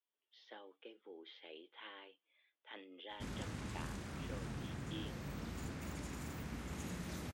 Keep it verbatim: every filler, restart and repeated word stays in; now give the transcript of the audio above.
sau cái vụ sảy thai, thành ra trầm cảm rồi đi yên.